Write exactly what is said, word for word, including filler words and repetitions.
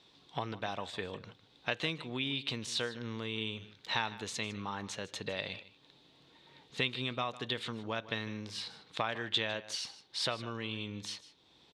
on the battlefield. I think we can certainly have the same mindset today. Thinking about the different weapons, fighter jets, submarines,